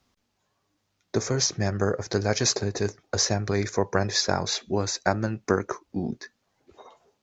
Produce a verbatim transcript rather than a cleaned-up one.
The first member of the Legislative Assembly for Brant South was Edmund Burke Wood.